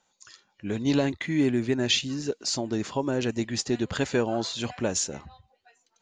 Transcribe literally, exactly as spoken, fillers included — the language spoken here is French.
Le nilinku et le vénachise sont des fromages à déguster de préférence sur place.